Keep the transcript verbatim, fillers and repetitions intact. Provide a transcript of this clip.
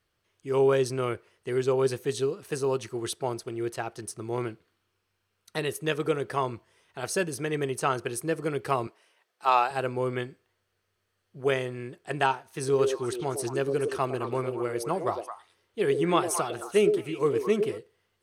You always know there is always a physio- physiological response when you are tapped into the moment. And it's never going to come, and I've said this many, many times, but it's never going to come uh, at a moment when, and that physiological response is never going to come in a moment where it's not right. You know, you might start to think, if you overthink it,